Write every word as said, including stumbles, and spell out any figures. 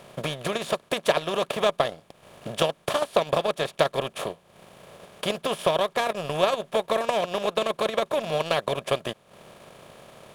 ବିଜୁଳି ଶକ୍ତି ଚାଲୁ ରଖିବା ପାଇଁ ଯଥା ସମ୍ଭବ ଚେଷ୍ଟା କରୁଛୁ, କିନ୍ତୁ ସରକାର ନୂଆ ଉପକରଣ ଅନୁମୋଦନ କରିବାକୁ ମନା କରୁଛନ୍ତି।